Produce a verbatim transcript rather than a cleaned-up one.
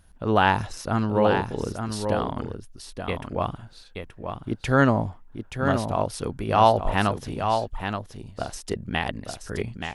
Alas, unrollable as the stone, as the stone it was, it was. Eternal, eternal must also be all penalty, all penalties. Thus did madness preach.